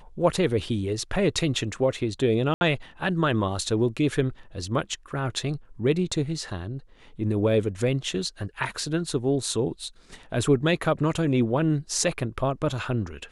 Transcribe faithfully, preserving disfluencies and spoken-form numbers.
Whatever he is, pay attention to what he is doing, and I and my master will give him as much grouting ready to his hand, in the way of adventures and accidents of all sorts, as would make up not only one second part but a hundred.